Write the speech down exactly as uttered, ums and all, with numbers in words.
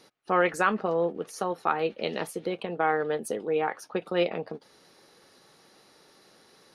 For example, with sulfite, in acidic environments it reacts quickly and completely.